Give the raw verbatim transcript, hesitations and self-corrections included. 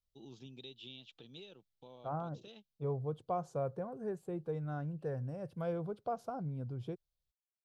os ingredientes primeiro? Po- Tá? Pode ser? Eu vou te passar. Tem umas receitas aí na internet, mas eu vou te passar a minha, do jeito.